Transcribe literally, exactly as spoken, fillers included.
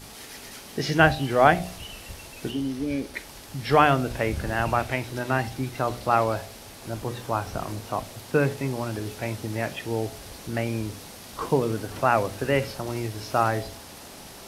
This is nice and dry. We're going to work dry on the paper now by painting a nice detailed flower and a butterfly set on the top. The first thing I want to do is paint in the actual main colour of the flower. For this I'm going to use the size